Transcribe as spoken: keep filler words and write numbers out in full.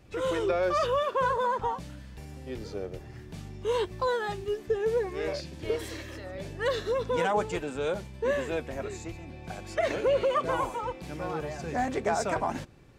Check windows. You deserve it. I don't deserve it. Yes, you do. Yes, you do. You know what you deserve? You deserve to have a sit-in. Absolutely. Come on. Come on, let us see. Round you go, come on.